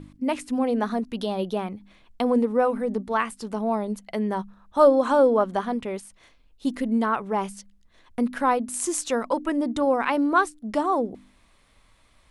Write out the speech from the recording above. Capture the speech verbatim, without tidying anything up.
Next morning the hunt began again, and when the roe heard the blast of the horns and the ho-ho of the hunters, he could not rest, and cried, "Sister, open the door, I must go."